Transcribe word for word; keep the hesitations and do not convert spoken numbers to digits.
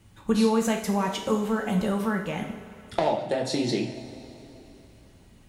Would you always like to watch over and over again? Oh, that's easy.